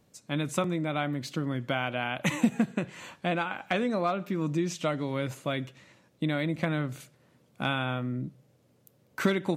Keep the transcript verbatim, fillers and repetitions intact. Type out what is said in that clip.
And it's something that I'm extremely bad at. And I, I think a lot of people do struggle with, like, you know, any kind of um, critical